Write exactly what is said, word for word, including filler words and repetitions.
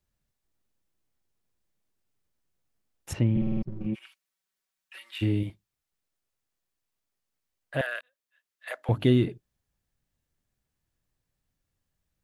Sim, entendi. É, é porque